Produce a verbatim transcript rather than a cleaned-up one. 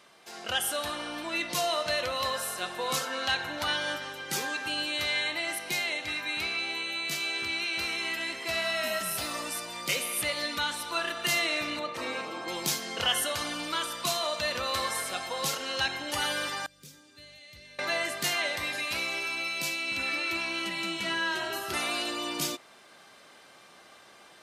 Razón muy poderosa por la cual tú tienes que vivir. Jesús es el más fuerte motivo, razón más poderosa por la cual tú debes de vivir. Y al fin